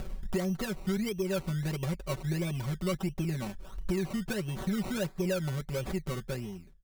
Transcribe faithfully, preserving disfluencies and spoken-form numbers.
त्यांच्या सूर्यदेवासंदर्भात असलेल्या महत्वाची तुलना तुळशीच्या विष्णूशी असलेल्या महत्वाची करता येईल.